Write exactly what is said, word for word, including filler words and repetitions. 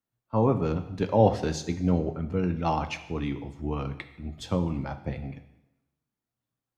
However, the authors ignore a very large body of work in tone mapping.